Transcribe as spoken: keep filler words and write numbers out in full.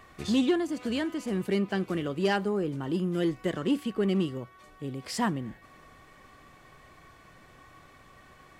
Millones de estudiantes se enfrentan con el odiado, el maligno, el terrorífico enemigo, el examen.